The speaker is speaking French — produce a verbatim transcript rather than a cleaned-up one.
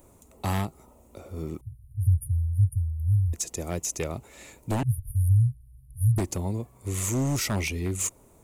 à euh, et cetera et cetera. Donc, étendre, vous changez, vous